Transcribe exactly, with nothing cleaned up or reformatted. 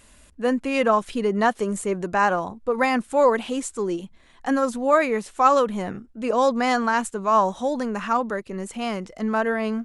Then Theodulf heeded nothing save the battle, but ran forward hastily, and those warriors followed him, the old man last of all, holding the hauberk in his hand and muttering,